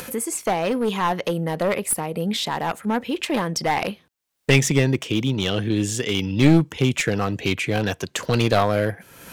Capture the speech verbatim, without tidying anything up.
This is Faye. We have another exciting shout out from our Patreon today. Thanks again to Katie Neal, who's a new patron on Patreon at the twenty dollars